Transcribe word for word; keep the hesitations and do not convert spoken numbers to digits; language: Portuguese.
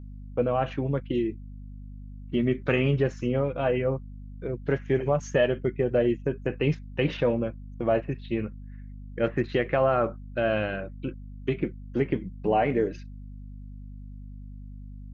Quando eu acho uma que, que me prende, assim, eu- aí eu, eu prefiro uma série, porque daí você tem, tem chão, né? Você vai assistindo. Eu assisti aquela é, Peaky Peaky Blinders.